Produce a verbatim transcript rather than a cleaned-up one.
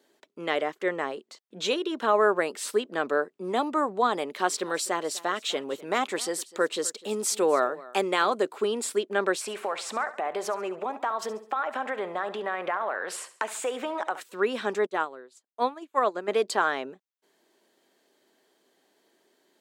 Night after night, J D Power ranks Sleep Number number one in customer satisfaction with mattresses purchased in-store. And now the Queen Sleep Number C four Smart Bed is only one thousand five hundred ninety-nine dollars, a saving of three hundred dollars, only for a limited time.